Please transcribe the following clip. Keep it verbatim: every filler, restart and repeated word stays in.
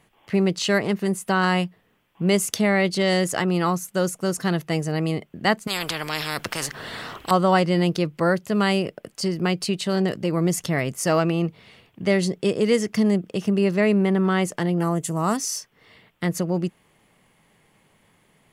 premature infants die, miscarriages. I mean, also those those kind of things. And I mean, that's near and dear to my heart because although I didn't give birth to my to my two children, they were miscarried. So I mean, there's it, it is a kind of it can be a very minimized, unacknowledged loss, and so we'll be.